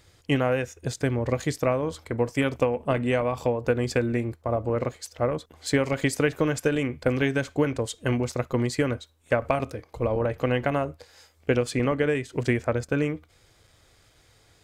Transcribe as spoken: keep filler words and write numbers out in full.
Y una vez estemos registrados, que por cierto aquí abajo tenéis el link para poder registraros, si os registráis con este link tendréis descuentos en vuestras comisiones y aparte colaboráis con el canal, pero si no queréis utilizar este link,